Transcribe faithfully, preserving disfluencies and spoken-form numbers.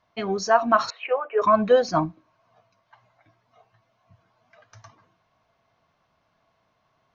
Il s'est formé aux arts martiaux durant deux ans.